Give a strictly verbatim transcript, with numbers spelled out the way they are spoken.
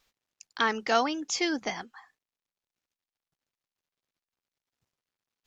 I'm going to them.